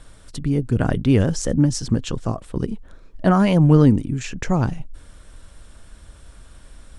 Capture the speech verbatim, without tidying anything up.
"To be a good idea," said Missus Mitchell thoughtfully, "and I am willing that you should try."